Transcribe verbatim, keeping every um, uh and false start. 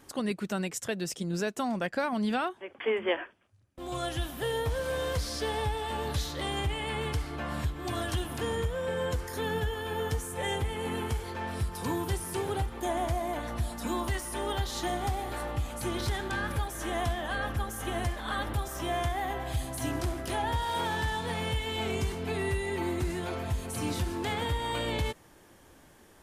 Est-ce qu'on écoute un extrait de ce qui nous attend, d'accord? On y va? Avec plaisir. Moi je veux chercher, moi je veux creuser, trouver sous la terre, trouver sous la chair. Si j'aime arc-en-ciel, arc-en-ciel, arc-en-ciel, si mon cœur est pur, si je mets...